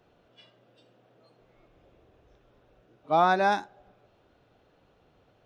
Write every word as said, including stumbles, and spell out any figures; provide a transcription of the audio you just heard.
قال